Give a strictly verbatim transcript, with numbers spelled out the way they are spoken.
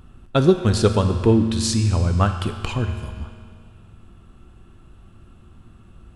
I looked myself on the boat to see how I might get part of them.